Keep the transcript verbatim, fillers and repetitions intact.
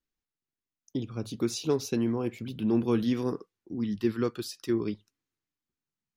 Il pratique aussi l'enseignement et publie de nombreux livres où il développe ses théories.